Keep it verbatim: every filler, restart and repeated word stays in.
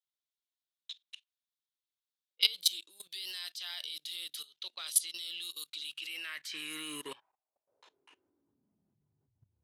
E ji ube na-acha edo edo tụkwasị n'elu okirikiri na-acha ire ire.